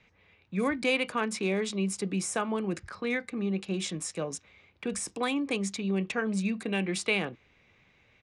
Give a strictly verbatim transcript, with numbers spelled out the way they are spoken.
Your data concierge needs to be someone with clear communication skills to explain things to you in terms you can understand.